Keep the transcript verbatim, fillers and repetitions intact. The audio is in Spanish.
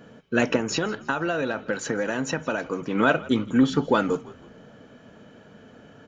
La canción habla de la perseverancia para continuar incluso cuando